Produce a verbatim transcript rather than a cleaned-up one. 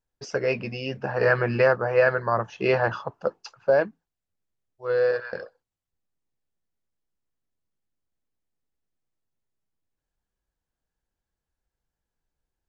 لسه جاي جديد، هيعمل لعبة، هيعمل معرفش ايه، هيخطط، فاهم. و